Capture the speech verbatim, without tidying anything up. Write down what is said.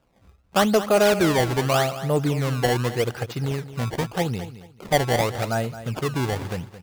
पान्डबकारा दैबाज्रुमा नवी मुम्बाइ नोगोर खाथिनि मोनसे थावनि हार्बाराव थानाय मोनसे दैबाज्रुम।